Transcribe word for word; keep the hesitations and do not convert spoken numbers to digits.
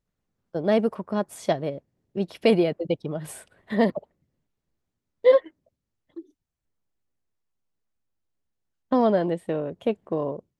内部告発者で、ウィキペディア出てきます。そうなんですよ。結構。